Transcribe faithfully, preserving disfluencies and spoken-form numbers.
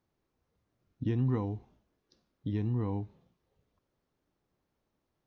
银柔，银柔